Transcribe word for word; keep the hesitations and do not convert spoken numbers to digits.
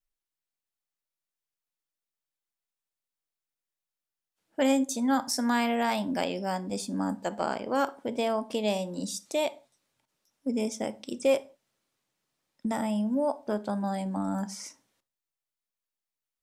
フレンチのスマイルラインが歪んでしまった場合は、筆をきれいにして、筆先でラインを整えます。